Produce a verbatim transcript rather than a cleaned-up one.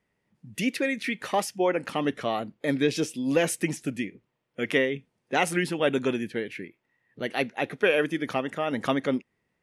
D twenty-three costs more than Comic-Con, and there's just less things to do. Okay? That's the reason why I don't go to D twenty-three. Like, I, I compare everything to Comic-Con, and Comic-Con